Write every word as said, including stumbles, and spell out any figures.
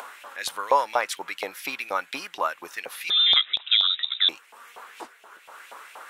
as varroa mites will begin feeding on bee blood within a few